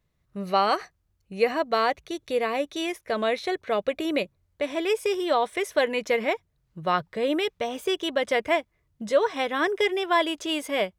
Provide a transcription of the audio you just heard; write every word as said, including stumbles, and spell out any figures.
वाह, यह बात कि किराये की इस कमर्शियल प्रॉपर्टी में पहले से ही ऑफिस फर्नीचर है, वाकई में पैसे की बचत है, जो हैरान करने वाली चीज़ है।